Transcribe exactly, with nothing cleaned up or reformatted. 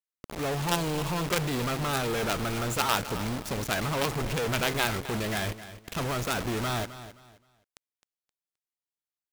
แล้วห้องห้องก็ดีมากๆเลยแบบมันมันสะอาดผมสงสัยมากว่าคุณเคยพนักงานของคุณยังไงทำความสะอาดดีมาก